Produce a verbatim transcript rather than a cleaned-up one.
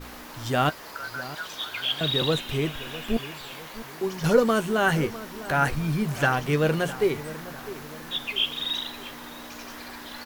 या व्यवस्थेत गोंधळ माजला आहे, काहीही जागेवर नसते.